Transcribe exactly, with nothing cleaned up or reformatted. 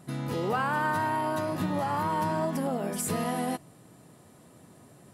Wild, wild horses.